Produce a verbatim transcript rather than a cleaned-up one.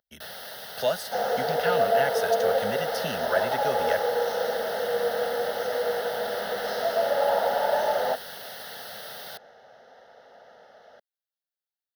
Plus, you can count on access to a committed team ready to go the extra.